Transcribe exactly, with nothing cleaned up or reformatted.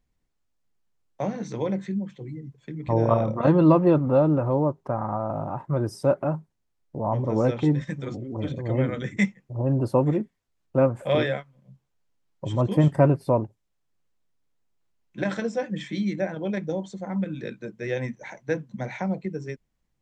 اه بس بقول لك فيلم مش طبيعي، فيلم كده. هو ابراهيم الابيض ده اللي هو بتاع احمد السقا ما وعمرو تهزرش واكد انت ما سمعتوش ده و- كمان ولا وهند ايه؟ وهند صبري. لا ما اه شفتوش. يا عم، ما امال فين شفتوش. خالد صالح؟ لا خالد صالح مش فيه، لا انا بقول لك ده هو بصفه عامه ال- ده, ده يعني ده ملحمه كده زي ده.